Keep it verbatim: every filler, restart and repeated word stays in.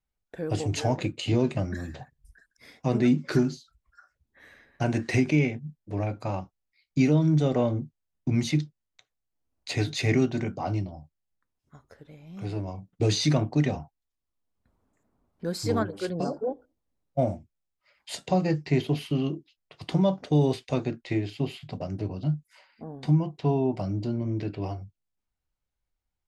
아, 지금 별거고. 정확히 기억이 안 난다. 아, 근데 이- 그, 아, 근데 되게, 뭐랄까, 이런저런 음식 재, 재료들을 많이 넣어. 아, 그래. 그래서 막 몇 시간 끓여. 몇 뭐, 시간을 스파, 끓인다고? 어, 스파게티 소스, 토마토 스파게티 소스도 만들거든? 어. 토마토 만드는데도 한